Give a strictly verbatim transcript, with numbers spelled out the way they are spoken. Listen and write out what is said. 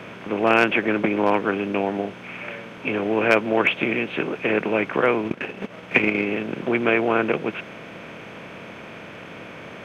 The lines are going to be longer than normal. You know, we'll have more students at, at Lake Road, and we may wind up with